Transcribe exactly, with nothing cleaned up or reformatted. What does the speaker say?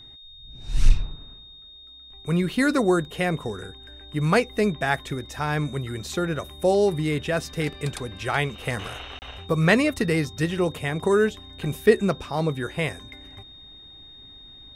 When you hear the word camcorder, you might think back to a time when you inserted a full V H S tape into a giant camera. But many of today's digital camcorders can fit in the palm of your hand.